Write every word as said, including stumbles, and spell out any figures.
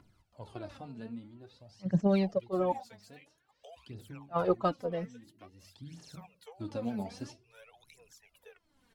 entre la fin de l'année mille neuf cent six なんかそういうところ あ、良かったです。 notamment dans ces